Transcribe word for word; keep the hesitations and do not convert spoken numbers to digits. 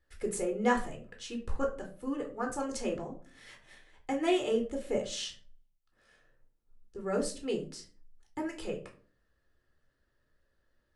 could say nothing, but she put the food at once on the table, and they ate the fish, the roast meat, and the cake.